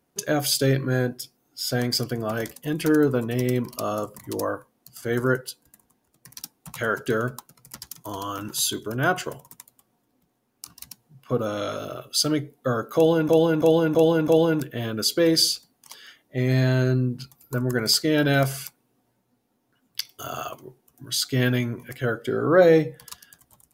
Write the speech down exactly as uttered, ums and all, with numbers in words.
F statement saying something like, enter the name of your favorite character on Supernatural. Put a semi or colon, colon, colon, colon, colon, and a space. And then we're going to scanf. Uh, we're scanning a character array.